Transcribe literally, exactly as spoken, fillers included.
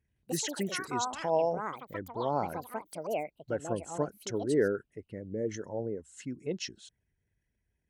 This creature is tall and broad, but from front to rear, it can measure only a few inches.